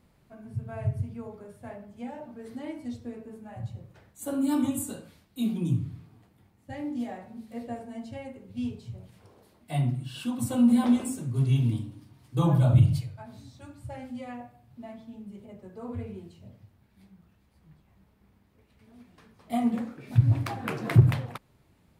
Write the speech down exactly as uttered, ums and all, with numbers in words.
Он называется йога сандья. Вы знаете, что это значит? Сандья means evening. Сандья это означает вечер. And Shubh Sandhya means good evening. Добрый вечер. А Shubh Sandhya на хинди это добрый вечер. And